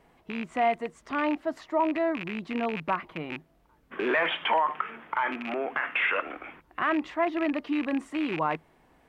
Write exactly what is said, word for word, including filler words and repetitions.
He says it's time for stronger regional backing. Less talk and more action. And treasuring the Cuban Sea while